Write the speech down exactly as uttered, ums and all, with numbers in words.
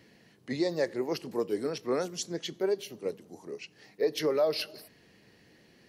πηγαίνει ακριβώς του πρωτογενούς πλεονάσματος στην εξυπηρέτηση του κρατικού χρέους. Έτσι ο λαός